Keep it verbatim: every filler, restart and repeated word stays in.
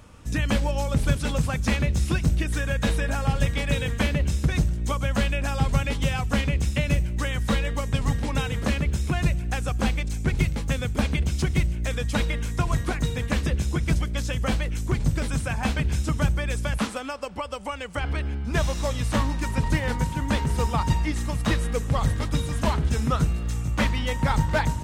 Damn it, with all the slims, it looks like Janet. Slick, kiss it or diss it, hell I lick it and invent it. Pick, rub and rent it, hell I run it, yeah I ran it. In it, ran frantic, rub the root, punani panic. Plan it as a package, pick it and then pack it. Trick it and then track it, throw it, crack, then catch it. Quick as ricochet, rap it, quick cause it's a habit. To rap it as fast as another brother running rapid. Never call you sir, who gives a damn if you mix a lot. East Coast gets the props, producers rock your nut. Baby ain't got back.